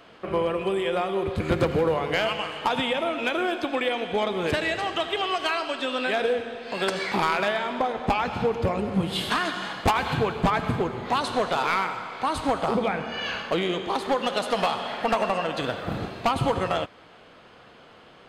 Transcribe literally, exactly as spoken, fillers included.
வரும்போது ஏதாவது ஒரு திட்டத்தை போடுவாங்க, அது நிறைவேற்ற முடியாம போறது. சரி, ஏதோ டாக்குமெண்ட்லாம் காணாம போச்சு. யாரு அலையாம்பா பாஸ்போர்ட் தொலைஞ்சு போச்சு. பாஸ்போர்ட் பாஸ்போர்ட் பாஸ்போர்ட்டா பாஸ்போர்ட்டா ஐயோ, பாஸ்போர்ட்னா கஷ்டம்பா. கொண்டா கொண்டா கொண்டா வச்சுக்கிறேன். பாஸ்போர்ட் கொண்டா.